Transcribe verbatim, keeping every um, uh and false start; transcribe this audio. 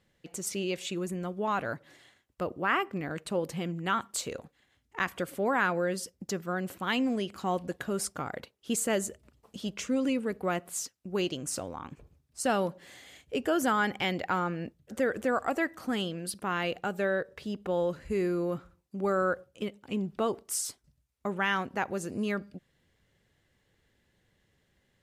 to see if she was in the water, but Wagner told him not to. After four hours, DeVerne finally called the Coast Guard. He says he truly regrets waiting so long. So it goes on, and um, there there are other claims by other people who were in, in boats around that was near